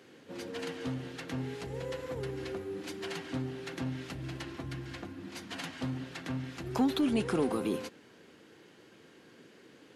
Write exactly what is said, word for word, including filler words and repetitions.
Kulturni krugovi.